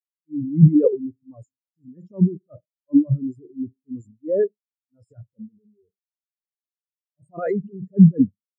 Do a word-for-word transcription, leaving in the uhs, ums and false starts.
İyiliği bile unutmaz. Ne çabukta Allah'ınızı unuttunuz diye nasihatte bulunuyor. Eferaytum kelben